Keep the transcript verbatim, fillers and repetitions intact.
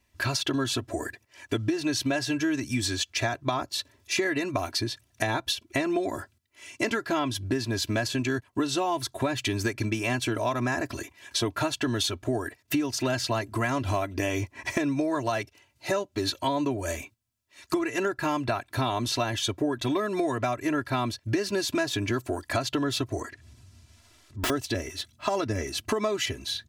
Customer support, the business messenger that uses chatbots, shared inboxes, apps, and more. Intercom's Business Messenger resolves questions that can be answered automatically, so customer support feels less like Groundhog Day and more like help is on the way. Go to intercom.com slash support to learn more about Intercom's Business Messenger for customer support. Birthdays, holidays, promotions.